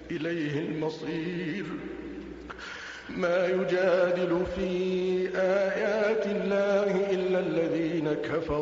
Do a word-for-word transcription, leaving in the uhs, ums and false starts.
إليه المصير. ما يجادل في آيات الله إلا الذين كفروا